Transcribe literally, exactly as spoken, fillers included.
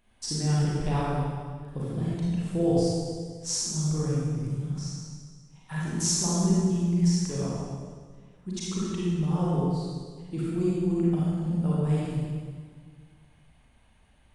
surmounted power of latent force slumbering within us, as it slumbered in this girl, which could do marvels if we would only awaken.